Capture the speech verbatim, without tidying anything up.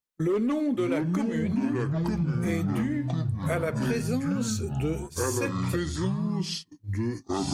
Le nom de la commune est dû à la présence de sept